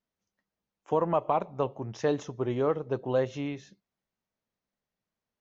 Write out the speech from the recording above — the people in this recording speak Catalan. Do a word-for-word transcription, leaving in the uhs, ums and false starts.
Forma part del Consell Superior de Col·legis.